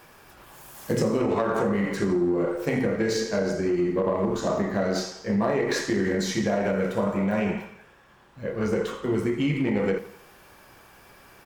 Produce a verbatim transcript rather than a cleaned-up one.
It's a little hard for me to uh, think of this as the Baba Muksa, because in my experience, she died on the twenty-ninth. It was the, it was the evening of the